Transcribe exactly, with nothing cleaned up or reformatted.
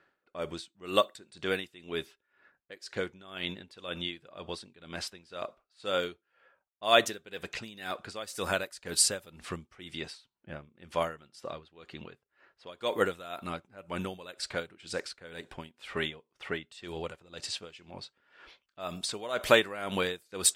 I was reluctant to do anything with Xcode nine until I knew that I wasn't going to mess things up. So I did a bit of a clean out because I still had Xcode seven from previous um, environments that I was working with. So I got rid of that, and I had my normal Xcode, which was Xcode eight point three or three point two or whatever the latest version was. Um, so what I played around with, there was